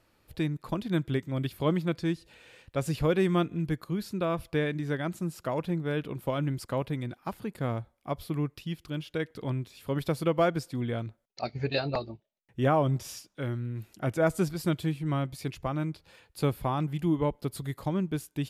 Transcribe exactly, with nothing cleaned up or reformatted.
den Kontinent blicken. Und ich freue mich natürlich, dass ich heute jemanden begrüßen darf, der in dieser ganzen Scouting-Welt und vor allem im Scouting in Afrika absolut tief drin steckt. Und ich freue mich, dass du dabei bist, Julian. Danke für die Einladung. Ja, und ähm, als erstes ist natürlich mal ein bisschen spannend zu erfahren, wie du überhaupt dazu gekommen bist, dich